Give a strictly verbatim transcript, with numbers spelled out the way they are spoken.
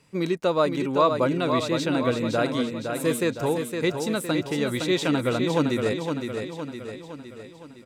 ಮಿಲಿತವಾಗಿರುವ ಬಣ್ಣ ವಿಶೇಷಣಗಳಿಂದಾಗಿ ಸೆಸೊಥೋ ಹೆಚ್ಚಿನ ಸಂಖ್ಯೆಯ ವಿಶೇಷಣಗಳನ್ನು ಹೊಂದಿದೆ.